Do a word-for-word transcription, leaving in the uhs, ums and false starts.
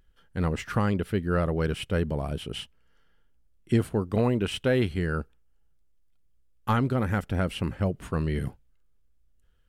and I was trying to figure out a way to stabilize us. If we're going to stay here, I'm going to have to have some help from you.